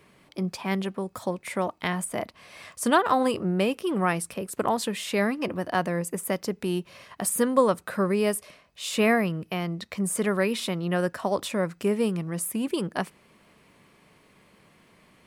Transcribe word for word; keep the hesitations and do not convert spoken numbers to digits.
intangible cultural asset. So not only making rice cakes, but also sharing it with others is said to be a symbol of Korea's sharing and consideration, you know, the culture of giving and receiving of